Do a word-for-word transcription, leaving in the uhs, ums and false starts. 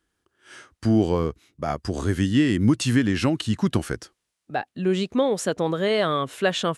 pour, euh, bah, pour réveiller et motiver les gens qui écoutent, en fait. Bah, logiquement, on s'attendrait à un flash info